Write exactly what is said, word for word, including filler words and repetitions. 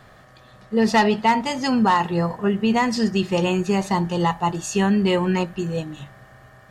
Los habitantes de un barrio olvidan sus diferencias ante la aparición de una epidemia.